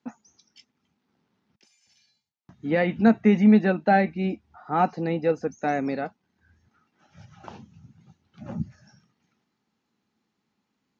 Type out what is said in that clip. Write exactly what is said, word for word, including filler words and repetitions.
यह इतना तेजी में जलता है कि हाथ नहीं जल सकता है मेरा।